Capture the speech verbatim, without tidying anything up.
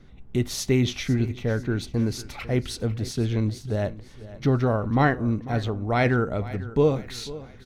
it stays true to the characters and the types of decisions that George R. R. Martin, as a writer of the books,